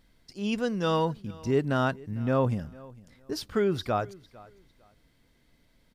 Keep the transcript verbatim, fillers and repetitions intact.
even though he did not know him. This proves God's